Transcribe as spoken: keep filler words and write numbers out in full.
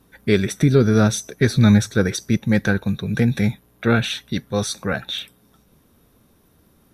El estilo de Dust es una mezcla de speed metal contundente, thrash y post-grunge.